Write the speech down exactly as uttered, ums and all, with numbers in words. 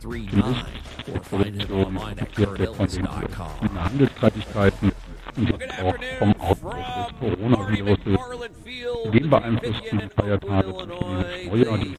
three nine or find him online at Kurt Ellis dot com. Good afternoon from Marlin Field in Vinton, Illinois.